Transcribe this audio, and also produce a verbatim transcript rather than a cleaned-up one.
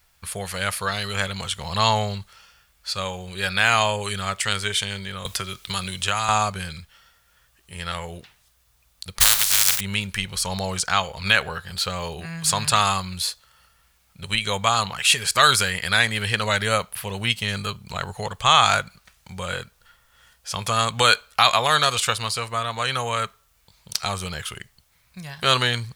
before forever. I ain't really had that much going on. So yeah, now, you know, I transitioned, you know, to, the, to my new job, and, you know, the point be meeting people. So I'm always out. I'm networking. So mm-hmm. sometimes the week go by, I'm like, shit, it's Thursday, and I ain't even hit nobody up for the weekend to like record a pod. But sometimes, but I, I learned not to stress myself about it. I'm like, you know what? I'll do it next week. Yeah. You know what I mean?